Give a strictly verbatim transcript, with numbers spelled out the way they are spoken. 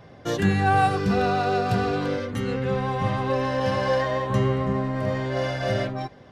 She opened